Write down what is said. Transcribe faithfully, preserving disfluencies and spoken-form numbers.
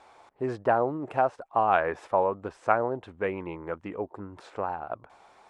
His downcast eyes followed the silent veining of the oaken slab.